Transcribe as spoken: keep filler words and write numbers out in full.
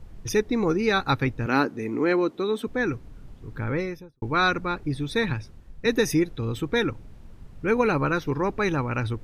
El séptimo día afeitará de nuevo todo su pelo, su cabeza, su barba y sus cejas, es decir, todo su pelo. Luego lavará su ropa y lavará su